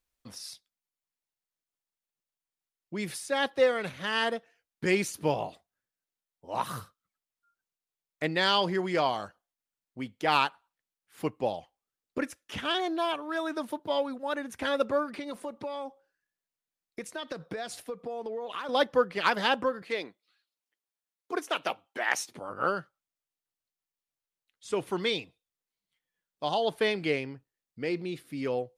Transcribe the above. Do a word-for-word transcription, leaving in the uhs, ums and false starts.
We've sat there and had baseball. Ugh. And now here we are. We got football. But it's kind of not really the football we wanted. It's kind of the Burger King of football. It's not the best football in the world. I like Burger King. I've had Burger King. But it's not the best burger. So for me, the Hall of Fame game made me feel